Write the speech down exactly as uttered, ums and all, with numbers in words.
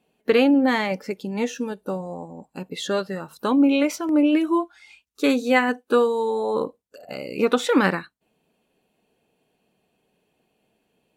Πριν ξεκινήσουμε το επεισόδιο αυτό, μιλήσαμε λίγο και για το, για το σήμερα.